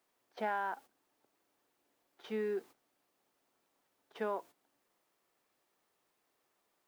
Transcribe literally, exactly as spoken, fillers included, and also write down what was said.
茶、中、ちょ。